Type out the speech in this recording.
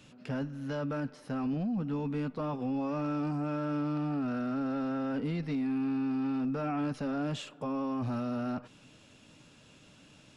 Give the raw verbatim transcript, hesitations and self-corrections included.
كذبت ثمود بطغواها إذ انبعث أشقاها